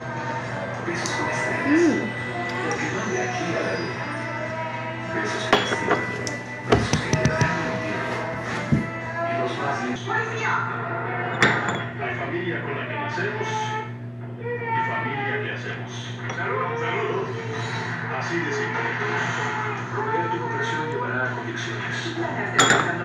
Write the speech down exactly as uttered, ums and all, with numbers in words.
Mm. La familia con la que nacemos y familia que hacemos. Saludos, saludos. Así de simple. Rodear tu comprensión llevará a convicciones.